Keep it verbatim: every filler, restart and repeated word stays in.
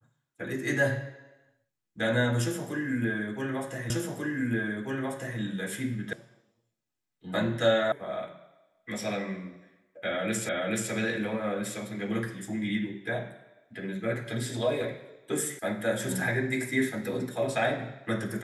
فلقيت ايه ده؟ ده انا بشوفها كل كل ما افتح بشوفها كل كل ما افتح الفيد بتاعي. مم. فانت مثلا آه، لسه لسه بادئ، اللي هو لسه مثلا جابوا لك تليفون جديد وبتاع، انت بالنسبه لك انت لسه صغير، طفل، فانت شفت مم. حاجات دي كتير، فانت قلت خلاص عادي، ما انت